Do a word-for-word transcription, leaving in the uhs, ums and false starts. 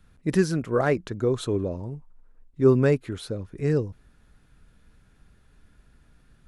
It isn't right to go so long. You'll make yourself ill.